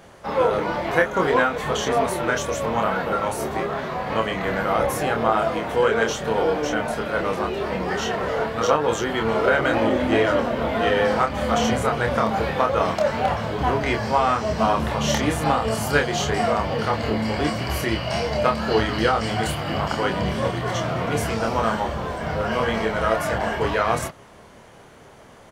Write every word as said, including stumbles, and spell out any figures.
Tekovine antifašizma su nešto što moramo prenositi novim generacijama i to je nešto o čemu se treba znati puno više. Nažalost, živimo u vremenu gdje je antifašizam nekako pada u drugi plan, a fašizma sve više imamo kako u politici, tako i u javnim istupima pojedinih političara. Mislim da moramo novim generacijama pojasniti